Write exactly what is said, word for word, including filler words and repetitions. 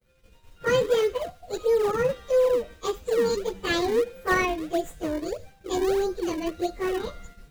For example, if you want to estimate the time for this story, then you need to double click on it.